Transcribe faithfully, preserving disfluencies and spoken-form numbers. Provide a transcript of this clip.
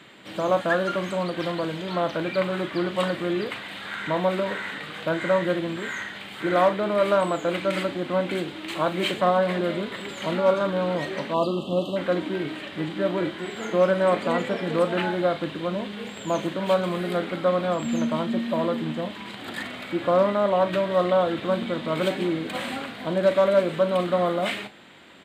చాలా పేదరికంతో ఉన్న కుటుంబాలండి. మా తల్లిదండ్రులు కూలి పనులకు వెళ్ళి మమ్మల్ని పెంచడం జరిగింది. ఈ లాక్డౌన్ వల్ల మా తల్లిదండ్రులకు ఎటువంటి ఆర్థిక సహాయం లేదు. అందువల్ల మేము ఒక ఆరుగురు స్నేహితులను కలిపి వెజిటేబుల్ స్టోర్ అనే ఒక కాన్సెప్ట్ని డోర్ డెలివరీగా పెట్టుకొని మా కుటుంబాలను ముందుకు నడిపిద్దామనే చిన్న కాన్సెప్ట్ ఆలోచించాం. ఈ కరోనా లాక్డౌన్ వల్ల ఇటువంటి ప్రజలకి అన్ని రకాలుగా ఇబ్బంది ఉండడం వల్ల